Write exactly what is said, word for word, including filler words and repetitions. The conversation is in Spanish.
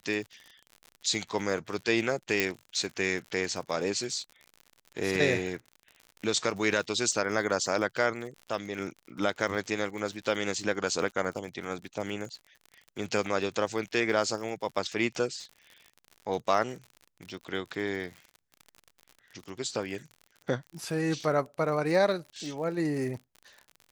simplemente sin comer proteína te, se te, te desapareces. Sí, Eh, los carbohidratos están en la grasa de la carne. También la carne tiene algunas vitaminas y la grasa de la carne también tiene unas vitaminas. Mientras no haya otra fuente de grasa como papas fritas o pan, yo creo que, yo creo que está bien. sí, para, para variar, igual y